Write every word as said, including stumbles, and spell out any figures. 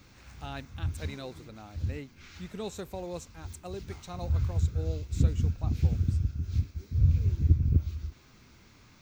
I'm at Eddie Knowles with a nine and E. You can also follow us at Olympic Channel across all social platforms.